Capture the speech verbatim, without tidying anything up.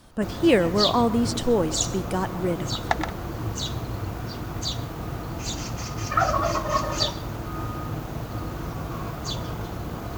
But here were all these toys to be got rid of.